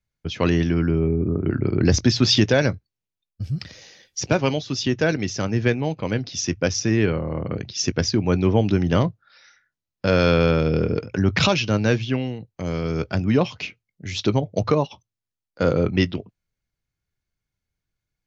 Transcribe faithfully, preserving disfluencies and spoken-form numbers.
sur les, le, le, le, l'aspect sociétal. Mmh. C'est pas vraiment sociétal, mais c'est un événement quand même qui s'est passé, euh, qui s'est passé au mois de novembre deux mille un. Euh, le crash d'un avion euh, à New York, justement, encore, euh, mais dont